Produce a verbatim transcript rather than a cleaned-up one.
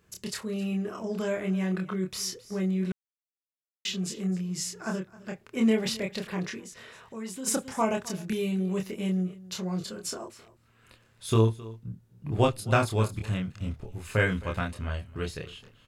between older and younger groups when you look at in these other, like in their respective countries? Or is this a product of being within Toronto itself? So what that's what became impo- very important in my research.